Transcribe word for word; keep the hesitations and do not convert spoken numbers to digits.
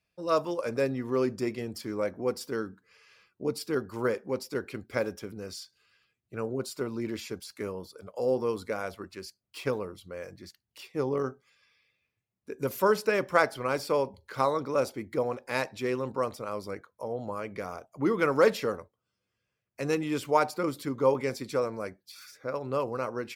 level, and then you really dig into like what's their what's their grit, what's their competitiveness, you know, what's their leadership skills. And all those guys were just killers, man, just killer. The first day of practice, when I saw Colin Gillespie going at Jalen Brunson, I was like, oh my God. We were going to redshirt him. And then you just watch those two go against each other. I'm like, hell no, we're not redshirting